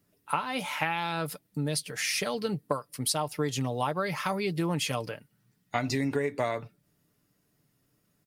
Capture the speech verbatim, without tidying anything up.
I have Mister Sheldon Burke from South Regional Library. How are you doing, Sheldon? I'm doing great, Bob.